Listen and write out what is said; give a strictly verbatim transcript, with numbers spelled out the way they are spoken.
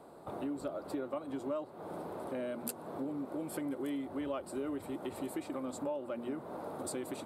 use that to your advantage as well. Um, one one thing that we, we like to do, if you if you're fishing on a small venue, let's say you're fishing